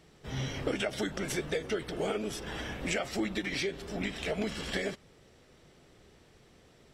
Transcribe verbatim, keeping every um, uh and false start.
Eu já fui presidente oito anos, já fui dirigente político há muito tempo.